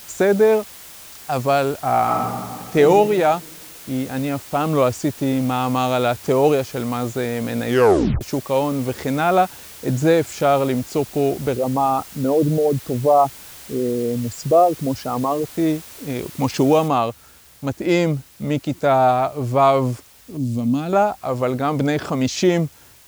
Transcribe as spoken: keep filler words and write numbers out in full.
בסדר, אבל התיאוריה היא, אני אף פעם לא עשיתי מאמר על התיאוריה של מה זה מניות, שוק ההון וכן הלאה. את זה אפשר למצוא פה ברמה מאוד מאוד טובה, מוסבר, כמו שאמרתי, כמו שהוא אמר, מתאים מכיתה ו' ומעלה, אבל גם בני חמישים